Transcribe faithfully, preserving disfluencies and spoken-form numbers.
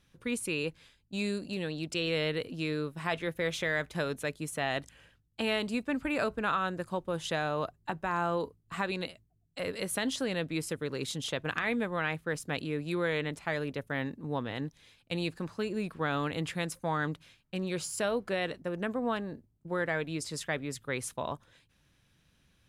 Precy, you, you know, you dated, you've had your fair share of toads, like you said, and you've been pretty open on the Culpo show about having essentially an abusive relationship. And I remember when I first met you, you were an entirely different woman, and you've completely grown and transformed, and you're so good. The number one word I would use to describe you is graceful.